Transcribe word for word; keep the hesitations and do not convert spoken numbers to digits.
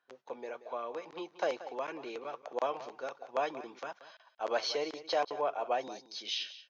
gukomera kwawe ntitaye ku bandeba, ku bamvuga, ku banyumva, abashyari cyangwa abanyikije.